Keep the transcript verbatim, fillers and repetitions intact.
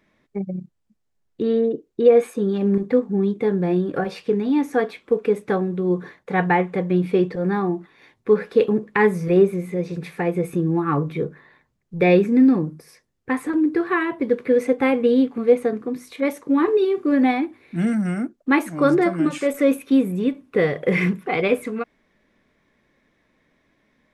E, e assim, é muito ruim também. Eu acho que nem é só, tipo, questão do trabalho tá bem feito ou não. Porque um, às vezes a gente faz assim um áudio, dez minutos. Passa muito rápido, porque você tá ali conversando como se estivesse com um amigo, né? Uhum, Mas quando é com uma exatamente. pessoa esquisita, parece uma.